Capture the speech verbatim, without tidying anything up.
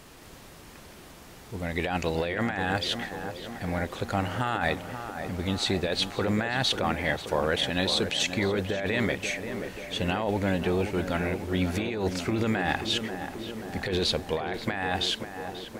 We're going to go down to Layer Mask, and we're going to click on Hide. And we can see that's put a mask on here for us, and it's obscured that image. So now what we're going to do is we're going to reveal through the mask. Because it's a black mask,